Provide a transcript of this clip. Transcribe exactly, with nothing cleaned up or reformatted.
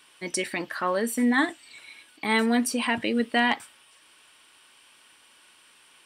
the different colors in that. And once you're happy with that,